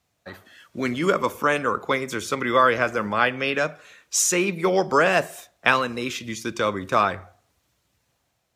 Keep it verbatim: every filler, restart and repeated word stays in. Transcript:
When you have a friend or acquaintance or somebody who already has their mind made up, save your breath. Allen Nation used to tell me, Ty.